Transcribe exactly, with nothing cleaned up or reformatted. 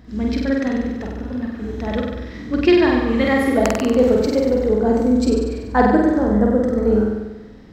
మంచి ఫలితాలను తప్పకుండా పొందుతారు. ముఖ్యంగా మీనరాశి వారికి రేపు వచ్చేటటువంటి ఉగాది నుంచి అద్భుతంగా ఉండబోతుందని